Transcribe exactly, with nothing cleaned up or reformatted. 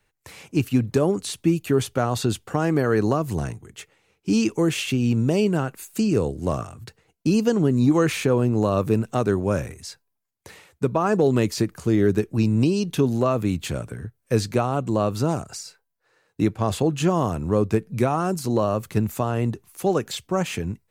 If you don't speak your spouse's primary love language, he or she may not feel loved, even when you are showing love in other ways. The Bible makes it clear that we need to love each other as God loves us. The Apostle John wrote that God's love can find full expression